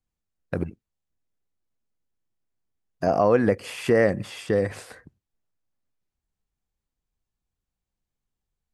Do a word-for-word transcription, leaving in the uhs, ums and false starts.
طب اقول لك الشان الشان.